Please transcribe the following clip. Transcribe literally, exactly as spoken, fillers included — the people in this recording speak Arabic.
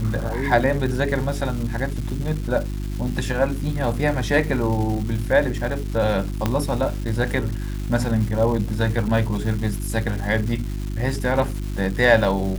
حاليا بتذاكر مثلا حاجات في الدوت نت، لا وانت شغال فيها وفيها مشاكل وبالفعل مش عارف ت- تخلصها، لا تذاكر مثلا كلاود، تذاكر مايكرو سيرفيس، تذاكر الحاجات دي بحيث تعرف ت- تعلى